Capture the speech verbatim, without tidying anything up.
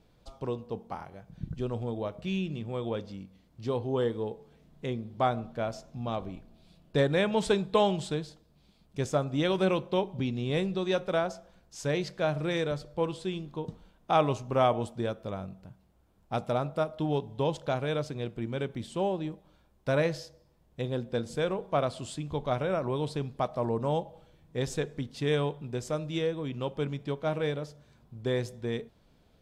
pronto paga. Yo no juego aquí ni juego allí. Yo juego en Bancas Mavi. Tenemos entonces que San Diego derrotó, viniendo de atrás, seis carreras por cinco a los Bravos de Atlanta. Atlanta tuvo dos carreras en el primer episodio, tres en el tercero para sus cinco carreras. Luego se empatalonó ese picheo de San Diego y no permitió carreras desde